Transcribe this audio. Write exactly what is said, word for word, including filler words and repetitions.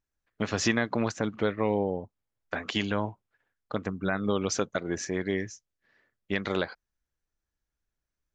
Me fascina cómo está el perro tranquilo, contemplando los atardeceres, bien relajado.